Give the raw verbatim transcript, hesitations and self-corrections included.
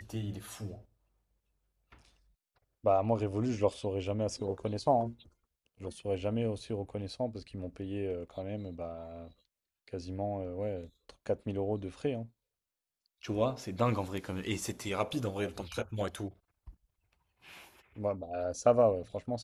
Il est fou, hein. Bah, moi, Révolu, je leur serai jamais assez reconnaissant, hein. Je leur serai jamais aussi reconnaissant parce qu'ils m'ont payé euh, quand même bah, quasiment euh, ouais, quatre mille euros de frais, hein. Tu vois, c'est dingue en vrai quand même. Et c'était rapide en vrai, le temps de traitement et tout. Ouais, bah, ça va, ouais, franchement,